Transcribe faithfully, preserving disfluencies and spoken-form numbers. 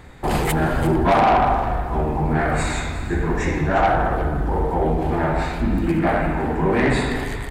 vinculat a un comerç de proximitat o a un comerç implicat i compromès,